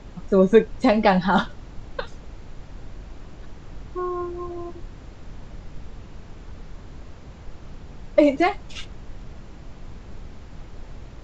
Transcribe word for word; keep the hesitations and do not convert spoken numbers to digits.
是不是这样刚好？哦，哎，这样